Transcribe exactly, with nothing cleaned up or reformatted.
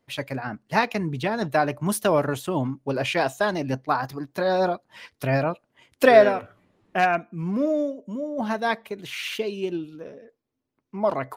بشكل عام. لكن بجانب ذلك مستوى الرسوم والاشياء الثانيه اللي طلعت بالتريلر تريلر تريلر آه مو مو هذاك الشيء مره